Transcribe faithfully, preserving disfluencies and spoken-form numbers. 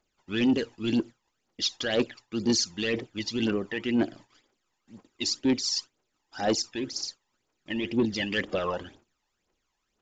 wind will strike to this blade, which will rotate in speeds, high speeds, and it will generate power.